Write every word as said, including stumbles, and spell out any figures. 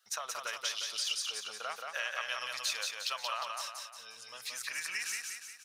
Co, ale wydaje mi się, że to jest wszystko jeden draft, a mianowicie Ja Morant z Memphis Grizzlies